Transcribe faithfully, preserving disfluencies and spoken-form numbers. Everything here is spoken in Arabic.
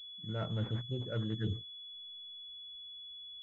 لا ما شفتوش قبل كده.